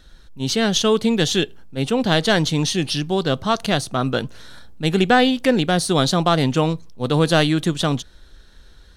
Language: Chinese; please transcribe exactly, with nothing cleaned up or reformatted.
你现在收听的是美中台战情室直播的 Podcast 版本，每个礼拜一跟礼拜四晚上八点钟，我都会在 YouTube 上